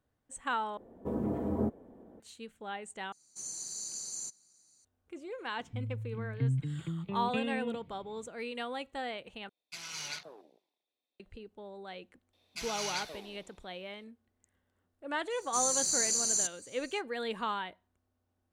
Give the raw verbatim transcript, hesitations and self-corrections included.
how she flies down. Could you imagine if we were just all in our little bubbles, or you know, like the ham like people like blow up and you get to play in? Imagine if all of us were in one of those. It would get really hot.